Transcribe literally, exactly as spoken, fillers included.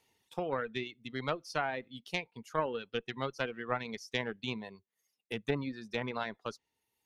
Tor, the, the remote side, you can't control it, but the remote side, if you're running a standard daemon, it then uses Dandelion plus